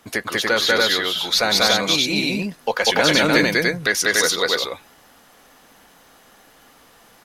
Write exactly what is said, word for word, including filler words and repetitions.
de crustáceos, gusanos y, ocasionalmente, peces hueso.